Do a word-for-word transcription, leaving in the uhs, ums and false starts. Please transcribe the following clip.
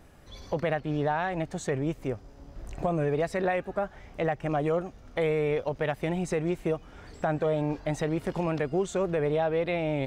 operatividad en estos servicios, cuando debería ser la época en la que mayor eh, operaciones y servicios, tanto en, en servicios como en recursos, debería haber eh,